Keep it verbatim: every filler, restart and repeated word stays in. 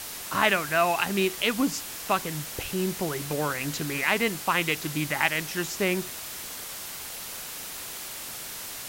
I don't know. I mean, it was fucking painfully boring to me. I didn't find it to be that interesting.